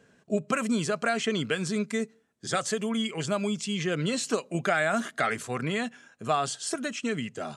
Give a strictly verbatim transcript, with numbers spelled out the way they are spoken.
U první zaprášený benzinky za cedulí oznamující, že město Ukiah, Kalifornie, vás srdečně vítá.